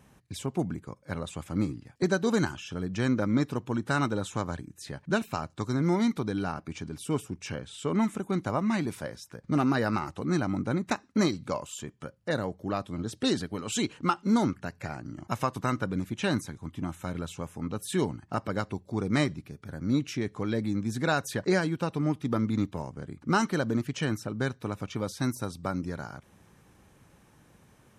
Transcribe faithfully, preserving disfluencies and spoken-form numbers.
Il suo pubblico era la sua famiglia. E da dove nasce la leggenda metropolitana della sua avarizia? Dal fatto che nel momento dell'apice del suo successo non frequentava mai le feste, non ha mai amato né la mondanità né il gossip. Era oculato nelle spese, quello sì, ma non taccagno. Ha fatto tanta beneficenza che continua a fare la sua fondazione, ha pagato cure mediche per amici e colleghi in disgrazia e ha aiutato molti bambini poveri. Ma anche la beneficenza Alberto la faceva senza sbandierare.